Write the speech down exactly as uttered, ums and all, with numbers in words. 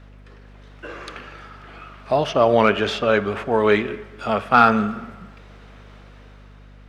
Also, I want to just say before we uh, find